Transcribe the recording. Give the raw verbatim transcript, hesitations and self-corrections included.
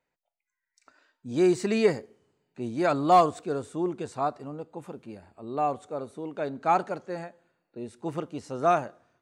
یہ اس لیے ہے کہ یہ اللہ اور اس کے رسول کے ساتھ انہوں نے کفر کیا ہے، اللہ اور اس کا رسول کا انکار کرتے ہیں تو اس کفر کی سزا ہے